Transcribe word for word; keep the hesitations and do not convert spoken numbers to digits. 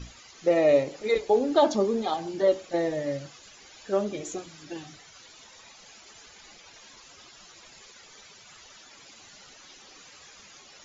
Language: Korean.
네, 그게 뭔가 적응이 안 돼, 네, 그런 게 있었는데,